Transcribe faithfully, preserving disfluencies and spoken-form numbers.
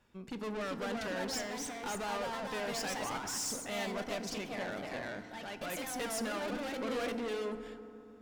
people who are renters about their sidewalks and what they have to take care of there. Like, like it snowed, what do I do?